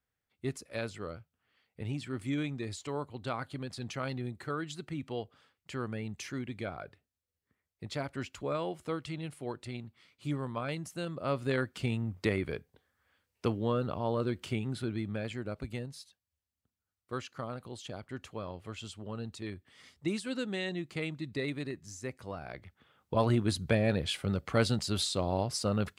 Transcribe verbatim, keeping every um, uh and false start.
It's Ezra, and he's reviewing the historical documents and trying to encourage the people to remain true to God. In chapters twelve, thirteen, and fourteen, he reminds them of their King David, the one all other kings would be measured up against. First Chronicles chapter twelve, verses one and two. These were the men who came to David at Ziklag while he was banished from the presence of Saul, son of